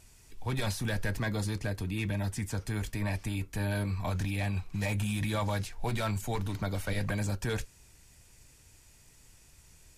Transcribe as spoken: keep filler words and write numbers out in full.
hogyan született meg az ötlet, hogy Ében a cica történetét Adrien megírja, vagy hogyan fordult meg a fejedben ez a történet?